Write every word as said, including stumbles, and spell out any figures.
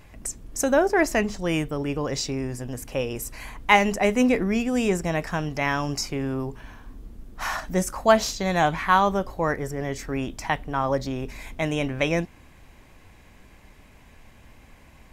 So those are essentially the legal issues in this case. And I think it really is going to come down to this question of how the court is going to treat technology and the advance